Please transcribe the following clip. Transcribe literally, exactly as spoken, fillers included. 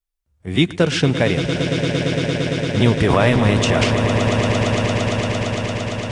Виктор Шинкаренко. Неупиваемая чаша.